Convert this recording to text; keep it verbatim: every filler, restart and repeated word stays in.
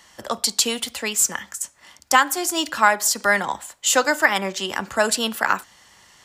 with up to two to three snacks. Dancers need carbs to burn off, sugar for energy and protein for after.